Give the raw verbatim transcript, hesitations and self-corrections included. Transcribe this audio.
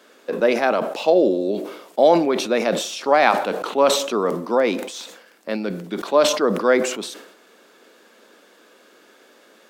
They had a pole on which they had strapped a cluster of grapes, and the, the cluster of grapes was